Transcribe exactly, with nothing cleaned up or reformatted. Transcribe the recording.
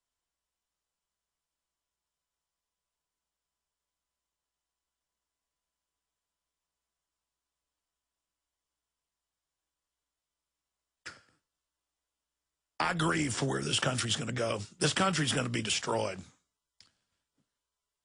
I grieve for where this country's going to go. This country's going to be destroyed.